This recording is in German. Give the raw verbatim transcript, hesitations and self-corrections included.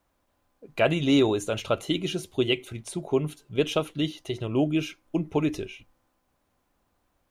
Galileo ist ein strategisches Projekt für die Zukunft, wirtschaftlich, technologisch und politisch.